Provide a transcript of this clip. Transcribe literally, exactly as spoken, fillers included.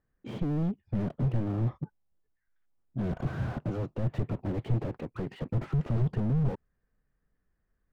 Mhm. Ja, genau. Ja, also der Typ hat meine Kindheit geprägt. Ich habe mit fünf versucht, den Moonwalk